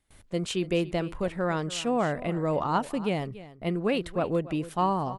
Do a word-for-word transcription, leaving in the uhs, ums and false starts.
Then she bade them put her on shore and row off again, and wait what would befall.